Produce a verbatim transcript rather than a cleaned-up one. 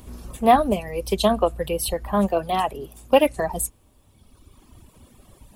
Now married to Jungle producer Congo Natty, Whitaker has